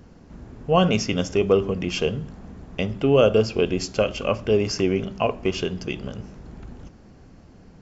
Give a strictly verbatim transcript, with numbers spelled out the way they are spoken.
one is in a stable condition and two others were discharged after receiving outpatient treatment